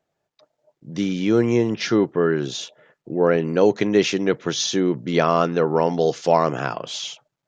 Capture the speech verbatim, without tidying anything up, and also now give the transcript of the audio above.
The Union troopers were in no condition to pursue beyond the Rummel farmhouse.